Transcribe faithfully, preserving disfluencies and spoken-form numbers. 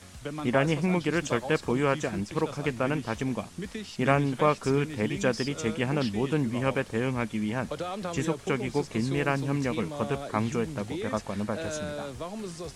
이란이 핵무기를 절대 보유하지 않도록 하겠다는 다짐과 이란과 그 대리자들이 제기하는 모든 위협에 대응하기 위한 지속적이고 긴밀한 협력을 거듭 강조했다고 백악관은 밝혔습니다.